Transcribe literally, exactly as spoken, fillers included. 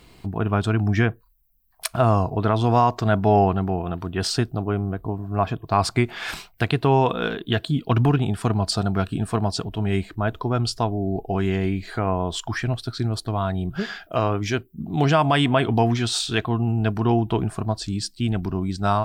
nebo advisory může odrazovat nebo, nebo, nebo děsit nebo jim jako vnášet otázky, tak je to, jaký odborní informace nebo jaký informace o tom jejich majetkovém stavu, o jejich zkušenostech s investováním, hmm. že možná mají, mají obavu, že jako nebudou to informací jistí, nebudou jí znát,